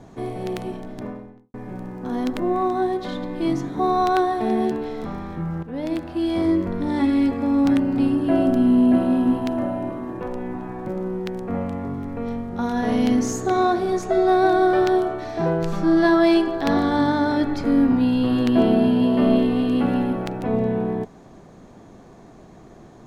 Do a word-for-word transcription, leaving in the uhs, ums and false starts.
I watched his heart break in agony. I saw his love flowing out to me.